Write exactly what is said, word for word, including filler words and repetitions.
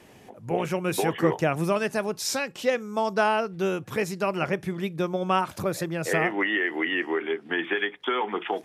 Bonjour Monsieur Bonjour. Coquart, vous en êtes à votre cinquième mandat de président de la République de Montmartre, c'est bien ça? Eh oui, eh oui, mes électeurs me font